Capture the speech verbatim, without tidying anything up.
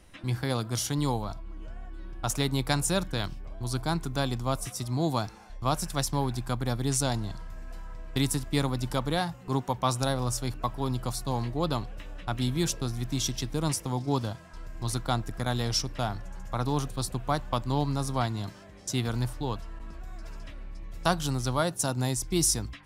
Михаила Горшенева. Последние концерты музыканты дали двадцать седьмого — двадцать восьмого декабря в Рязани. тридцать первого декабря группа поздравила своих поклонников с Новым годом, объявив, что с две тысячи четырнадцатого года музыканты Короля и Шута продолжат выступать под новым названием «Северный флот». Также называется одна из песен,